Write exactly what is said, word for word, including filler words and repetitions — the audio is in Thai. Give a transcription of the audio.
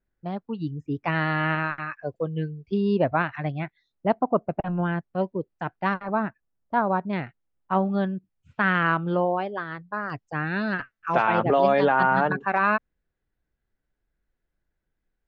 แม่ผู้หญิงสีกาเออคนหนึ่งที่แบบว่าอะไรเงี้ยแล้วปรากฏไปไปมาปรากฏจับได้ว่าเจ้าอาวาสเนี่ยเอาเงินสามร้อยล้านบาทจ้าเอาไปสามแบบเล่นร้อยล้าการพนันนบาคาร่า